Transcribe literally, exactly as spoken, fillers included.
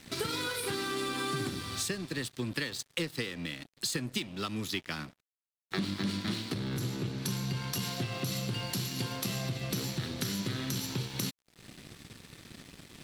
cent tres punt tres F M. Sentim la música.